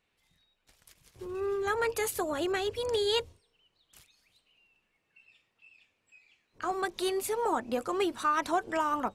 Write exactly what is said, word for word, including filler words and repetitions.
แล้วมันจะสวยไหมพี่นิดเอามากินซะหมดเดี๋ยวก็ไม่พอทดลองหรอก